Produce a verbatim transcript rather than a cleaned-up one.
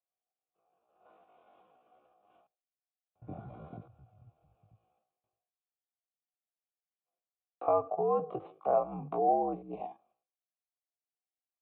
Погода в Тамбове.